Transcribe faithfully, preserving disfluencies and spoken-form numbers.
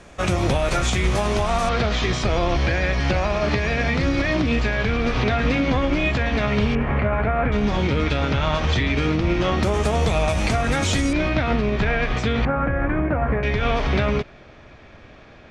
私は私そうでだけ夢見てる何も見てないからるの無駄な自分のことが悲しむなんて疲れるだけよ。